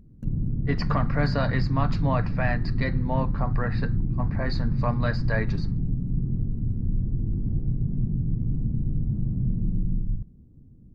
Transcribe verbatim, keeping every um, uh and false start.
Its compressor is much more advanced, getting more compression, compression from less stages.